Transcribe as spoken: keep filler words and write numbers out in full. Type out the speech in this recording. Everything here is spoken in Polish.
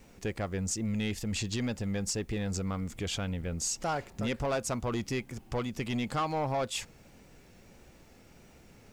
polityka, więc im mniej w tym siedzimy, tym więcej pieniędzy mamy w kieszeni, więc tak, tak. nie polecam polityk, polityki nikomu, choć